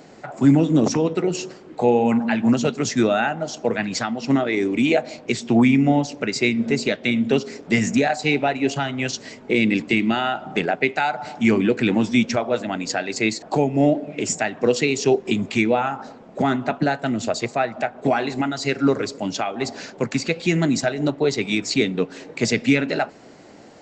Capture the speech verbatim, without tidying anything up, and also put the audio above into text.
Fuimos nosotros con algunos otros ciudadanos, organizamos una veeduría, estuvimos presentes y atentos desde hace varios años en el tema del APETAR, y hoy lo que le hemos dicho a Aguas de Manizales es cómo está el proceso, en qué va, cuánta plata nos hace falta, cuáles van a ser los responsables, porque es que aquí en Manizales no puede seguir siendo que se pierde la